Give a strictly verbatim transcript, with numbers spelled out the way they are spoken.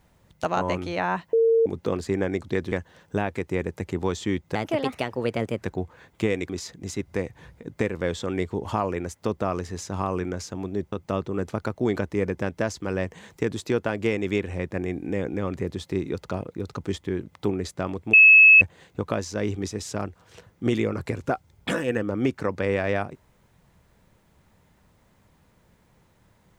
on. tekijää. Mutta on siinä niin tietysti lääketiedettäkin voi syyttää. Että pitkään kuviteltiin, että kun geenimis, niin sitten terveys on niin kuin hallinnassa, totaalisessa hallinnassa, mutta nyt ottautuneet, vaikka kuinka tiedetään täsmälleen. Tietysti jotain geenivirheitä, niin ne, ne on tietysti, jotka, jotka pystyy tunnistamaan, mutta jokaisessa ihmisessä on miljoona kertaa enemmän mikrobeja ja